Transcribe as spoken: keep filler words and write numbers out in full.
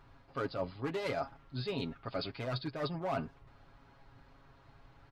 Efforts of Ridea, Zine, Professor Chaos two thousand one.